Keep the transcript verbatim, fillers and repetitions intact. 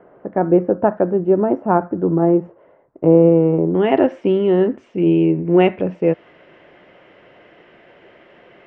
A cabeça tá cada dia mais rápido, mas é, não era assim antes e não é para ser assim.